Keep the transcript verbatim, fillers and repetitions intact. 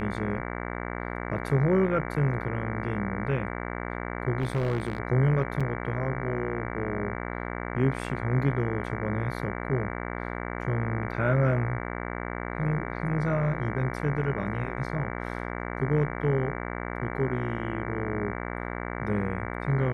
이제 마트 홀 같은 그런 게 있는데 거기서 이제 뭐 공연 같은 것도 하고 뭐 유에프씨 경기도 저번에 했었고 좀 다양한 행, 행사 이벤트들을 많이 해서 그것도 볼거리로 네 생각